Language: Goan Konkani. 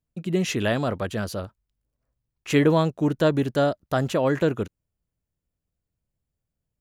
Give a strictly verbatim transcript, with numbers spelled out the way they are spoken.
कितें शिलाय मारपाचें आसा. चेडवांक कुर्ता बिर्ता, तांचें ऑल्टर कर